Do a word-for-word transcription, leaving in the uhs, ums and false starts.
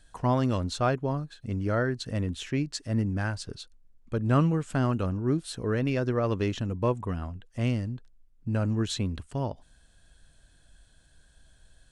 crawling on sidewalks, in yards, and in streets, and in masses. But none were found on roofs or any other elevation above ground, and none were seen to fall.